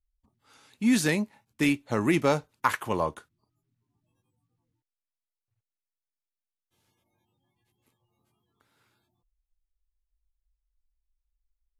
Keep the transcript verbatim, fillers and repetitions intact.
using the Horiba Aqualog.